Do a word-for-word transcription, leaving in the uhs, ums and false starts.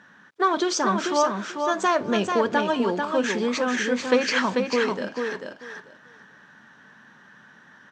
那我就想说，那在美国当个游客实际上是非常贵的。